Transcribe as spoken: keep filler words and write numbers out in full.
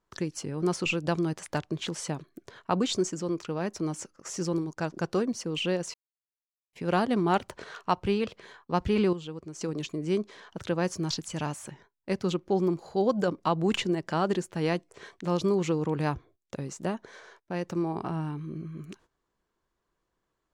открытие. У нас уже давно этот старт начался. Обычно сезон открывается, у нас к сезону мы готовимся уже с февраля, март, апрель. В апреле уже вот на сегодняшний день открываются наши террасы. Это уже полным ходом обученные кадры стоять должны уже у руля. То есть, да, поэтому...